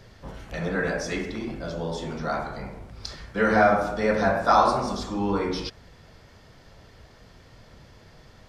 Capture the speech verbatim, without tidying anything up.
and internet safety, as well as human trafficking. There have, they have had thousands of school-aged